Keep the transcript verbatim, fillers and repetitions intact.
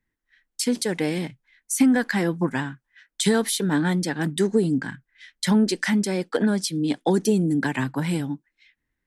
칠 절에 생각하여 보라. 죄 없이 망한 자가 누구인가? 정직한 자의 끊어짐이 어디 있는가라고 해요.